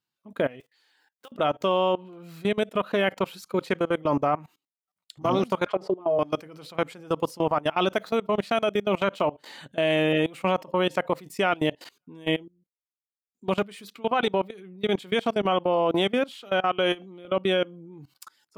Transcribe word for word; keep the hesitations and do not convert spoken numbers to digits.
Okej. Dobra, to wiemy trochę, jak to wszystko u ciebie wygląda. Mamy Mhm. już trochę czasu mało, dlatego też trochę przejdę do podsumowania, ale tak sobie pomyślałem nad jedną rzeczą. E, już można to powiedzieć tak oficjalnie. E, może byśmy spróbowali, bo wie- nie wiem, czy wiesz o tym albo nie wiesz, e, ale robię co